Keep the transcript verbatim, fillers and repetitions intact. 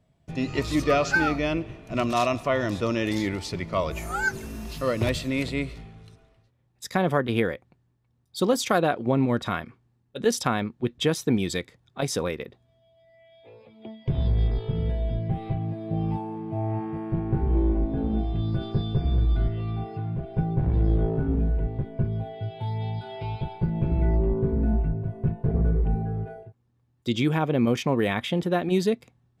If you douse me again and I'm not on fire, I'm donating you to City College. All right, nice and easy. It's kind of hard to hear it. So let's try that one more time, but this time with just the music isolated. Did you have an emotional reaction to that music?